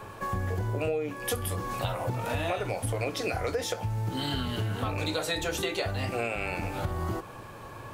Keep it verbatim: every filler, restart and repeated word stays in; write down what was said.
思いつつ、なるほどね。まあでもそのうちになるでしょ。うん、まあ国が成長していけばね。うん。